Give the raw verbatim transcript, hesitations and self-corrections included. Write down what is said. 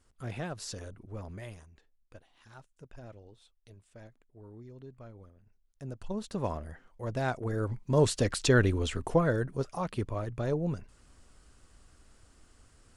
I have said well-manned, but half the paddles, in fact, were wielded by women. And the post of honor, or that where most dexterity was required, was occupied by a woman.